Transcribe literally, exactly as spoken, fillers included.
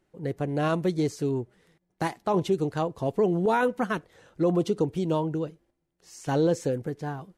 ในพระนามพระเยซูแตะต้องชีวิตของเขาขอพระองค์วางพระหัตถ์ลงบนชีวิตของพี่น้องด้วยสรรเสริญพระเจ้า